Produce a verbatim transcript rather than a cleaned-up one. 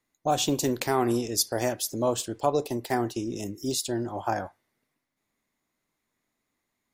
Washington County is perhaps the most Republican county in eastern Ohio.